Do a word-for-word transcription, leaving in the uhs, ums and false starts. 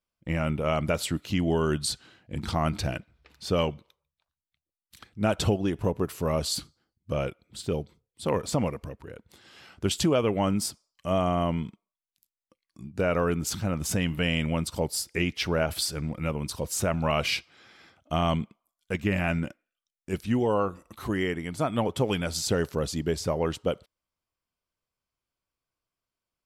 And um, that's through keywords and content. So not totally appropriate for us, but still sort of somewhat appropriate. There's two other ones um, that are in this kind of the same vein. One's called Ahrefs and another one's called SEMrush. Um, again, if you are creating, it's not no, totally necessary for us eBay sellers, but